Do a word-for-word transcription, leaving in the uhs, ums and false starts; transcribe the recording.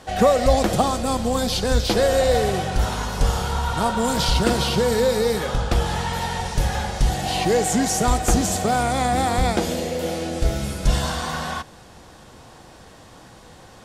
Que longtemps n'a moins cherché, n'a moins cherché. Jésus satisfait.